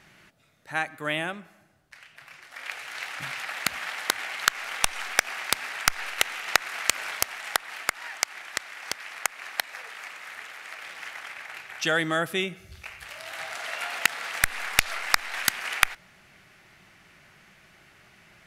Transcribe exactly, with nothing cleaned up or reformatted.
Pat Graham. Jerry Murphy.